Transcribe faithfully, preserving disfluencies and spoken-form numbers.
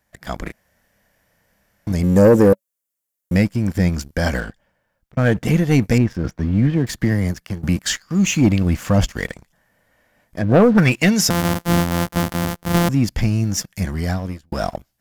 the company. They know they're making things better, but on a day-to-day basis, the user experience can be excruciatingly frustrating. And those on the inside know these pains and realities well.